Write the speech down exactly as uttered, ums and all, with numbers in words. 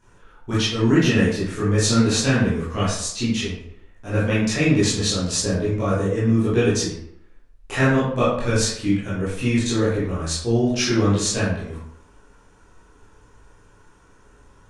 which originated from misunderstanding of Christ's teaching, and have maintained this misunderstanding by their immovability, cannot but persecute and refuse to recognize all true understanding.